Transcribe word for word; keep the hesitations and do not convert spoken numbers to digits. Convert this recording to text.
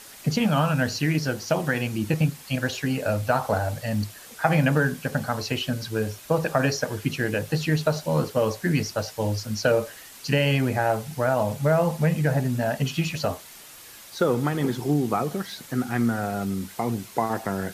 continuing on in our series of celebrating the fifteenth anniversary of Doc Lab and having a number of different conversations with both the artists that were featured at this year's festival as well as previous festivals. And so today we have Roel. Roel, why don't you go ahead and uh, introduce yourself? So my name is Roel Wouters, and I'm a founding partner